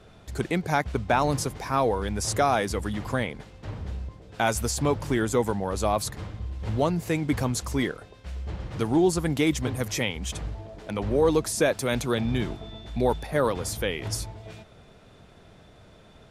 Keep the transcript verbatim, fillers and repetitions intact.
could impact the balance of power in the skies over Ukraine. As the smoke clears over Morozovsk, one thing becomes clear. The rules of engagement have changed, and the war looks set to enter a new, more perilous phase.